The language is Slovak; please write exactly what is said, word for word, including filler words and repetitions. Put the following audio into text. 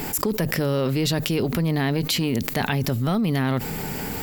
Tak vieš, aký je úplne najväčší, teda aj to veľmi náročné